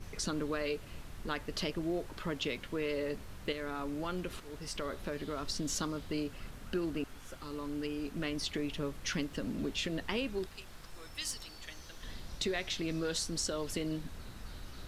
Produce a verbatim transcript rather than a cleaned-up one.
underway, like the Take a Walk project, where there are wonderful historic photographs in some of the buildings along the main street of Trentham, which enable people who are visiting Trentham to actually immerse themselves in